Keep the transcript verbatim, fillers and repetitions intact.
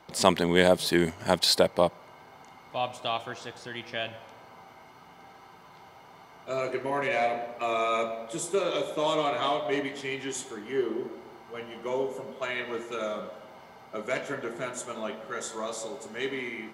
It's something we have to have to step up. Bob Stauffer, six thirty C H E D. Uh, good morning, Adam. Uh, just a, a thought on how it maybe changes for you when you go from playing with uh, a veteran defenseman like Chris Russell to maybe